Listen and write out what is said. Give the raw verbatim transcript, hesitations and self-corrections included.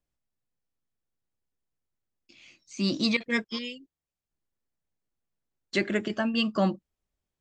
Sí, y yo creo que, yo creo que también